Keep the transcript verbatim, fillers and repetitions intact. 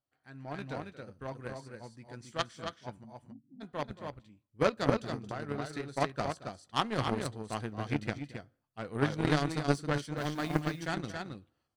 and monitor, and monitor the, progress the progress of the construction of, of, of property. property. Welcome, Welcome to the Dubai Real Estate Podcast. Podcast. I'm your host, Tahir Mahidhia. I originally answered this question on my YouTube channel. channel.